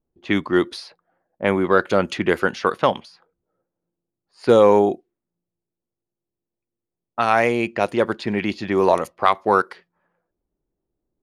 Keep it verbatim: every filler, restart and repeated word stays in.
two groups, and we worked on two different short films. So I got the opportunity to do a lot of prop work,